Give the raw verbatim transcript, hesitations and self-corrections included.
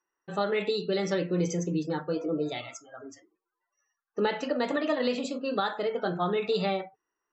Conformity, equivalence और equidistance के बीच में आपको ये तीनों मिल जाएगा इसमें रॉबिन्सन। तो मैथमेटिकल रिलेशनशिप की बात करें तो कन्फॉर्मिटी है,